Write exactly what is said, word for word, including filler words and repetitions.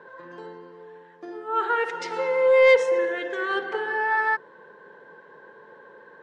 I've tasted the best.